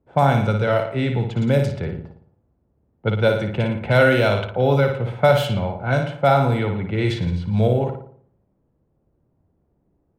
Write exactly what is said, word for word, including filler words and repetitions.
find that they are able to meditate, but that they can carry out all their professional and family obligations more